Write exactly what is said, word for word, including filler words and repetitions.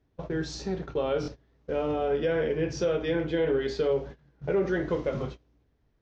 there's Santa Claus. Uh, yeah, and it's uh, the end of January, so I don't drink Coke that much.